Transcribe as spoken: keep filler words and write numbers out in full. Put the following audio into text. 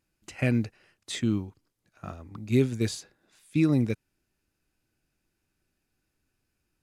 tend to um, give this feeling that